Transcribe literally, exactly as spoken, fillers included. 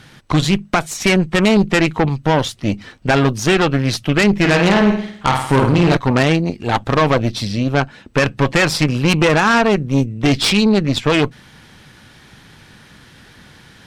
così pazientemente ricomposti dallo zelo degli studenti iraniani a fornire a Khomeini la prova decisiva per potersi liberare di decine di suoi